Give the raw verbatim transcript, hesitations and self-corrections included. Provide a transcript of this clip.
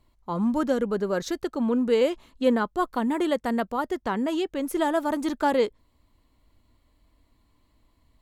அம்பது அறுபது வருஷத்துக்கு முன்பே என் அப்பா கண்ணாடில தன்னப் பாத்து தன்னையே பென்சிலால வரைஞ்சிருக்காரு.